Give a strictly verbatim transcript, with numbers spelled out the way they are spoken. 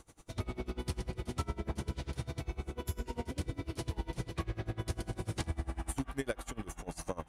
Soutenez l'action de France vingt.